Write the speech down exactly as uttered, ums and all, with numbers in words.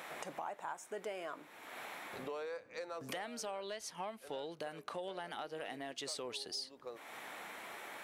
to bypass the dam. Dams are less harmful than coal and other energy sources.